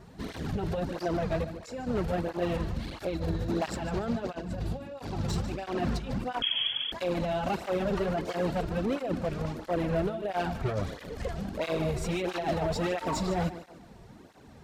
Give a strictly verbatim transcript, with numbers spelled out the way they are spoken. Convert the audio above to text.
no puedes prender la calefacción, no puedes prender el, la salamandra para hacer fuego, porque si te cae una chispa, eh, la garrafa obviamente no la puede dejar prendida por, por el olor a... Claro. Eh, si bien la, la mayoría de las casillas